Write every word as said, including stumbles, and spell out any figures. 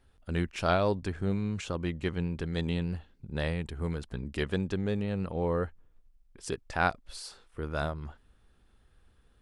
A new child to whom shall be given dominion, nay, to whom has been given dominion, or is it taps for them?